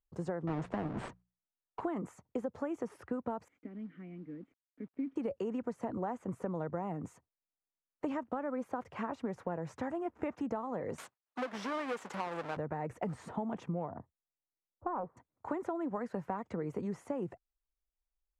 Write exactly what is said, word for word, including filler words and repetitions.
deserve nice things. Quince is a place to scoop up stunning high-end goods for fifty to eighty percent less than similar brands. They have buttery soft cashmere sweaters starting at fifty dollars, luxurious Italian leather bags, and so much more. Plus, Quince only works with factories that use safe